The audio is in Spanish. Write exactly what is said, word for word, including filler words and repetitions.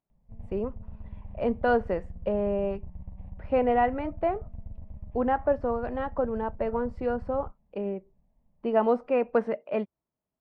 ¿sí? Entonces, eh, generalmente una persona con un apego ansioso, eh, digamos que pues el